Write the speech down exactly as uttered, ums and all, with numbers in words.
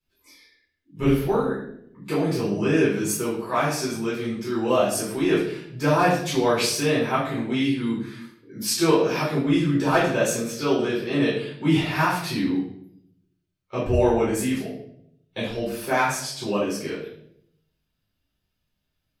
But if we're going to live as though Christ is living through us, if we have died to our sin, how can we who still, how can we who died to that sin still live in it? We have to abhor what is evil and hold fast to what is good.